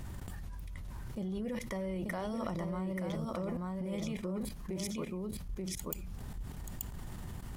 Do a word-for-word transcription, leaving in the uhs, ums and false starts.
El libro está dedicado libro a la está madre del autor, Nellie Ruth Pillsbury.